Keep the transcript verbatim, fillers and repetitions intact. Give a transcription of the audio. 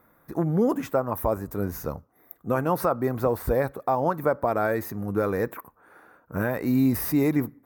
O mundo está numa fase de transição. Nós não sabemos ao certo aonde vai parar esse mundo elétrico, né? E se ele